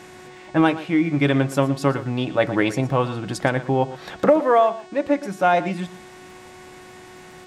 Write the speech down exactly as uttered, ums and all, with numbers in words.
And like here you can get him in some sort of neat like racing poses, which is kind of cool. But overall, nitpicks aside, these are